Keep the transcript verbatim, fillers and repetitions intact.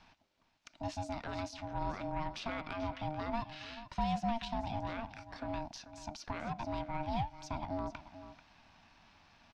This is an honest roll and round chat. I hope you love it. Please make sure that you like, comment, subscribe, and leave a review. See you.